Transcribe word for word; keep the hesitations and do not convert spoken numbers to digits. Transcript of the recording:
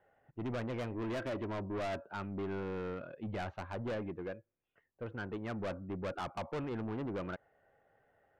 Jadi banyak yang kuliah kayak cuma buat ambil ijazah aja gitu kan. Terus nantinya buat dibuat apapun ilmunya juga mereka